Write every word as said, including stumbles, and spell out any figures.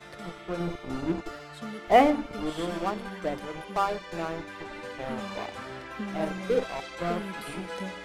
and within one seven five nine six zero one, and date of birth is